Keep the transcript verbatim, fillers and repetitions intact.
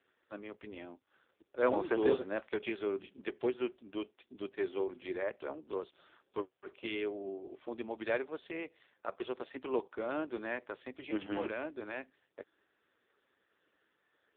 na minha opinião. É um dos, né? Porque o tesouro, depois do, do, do tesouro direto, é um dos. Porque o fundo imobiliário, você, a pessoa está sempre locando, né? Está sempre gente uhum. morando, né?